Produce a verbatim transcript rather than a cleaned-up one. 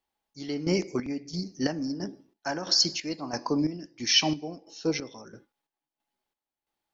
Il est né au lieu-dit La Mine, alors situé dans la commune du Chambon-Feugerolles.